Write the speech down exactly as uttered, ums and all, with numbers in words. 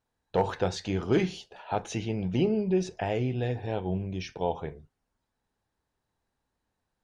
Doch das Gerücht hat sich in Windeseile herumgesprochen.